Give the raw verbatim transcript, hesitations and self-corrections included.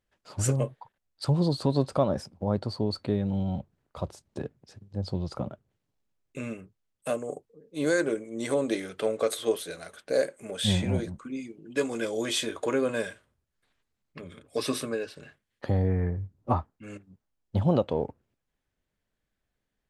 それは、そう。そもそも想像つかないです。ホワイトソース系のカツって全然想像つかない。うん。あの、いわゆる日本でいうとんかつソースじゃなくて、もううんう白いんクリーム。でもね、美味しい。これがね、うん、おすすめですね。うん。へえ。あ、うん。日本だと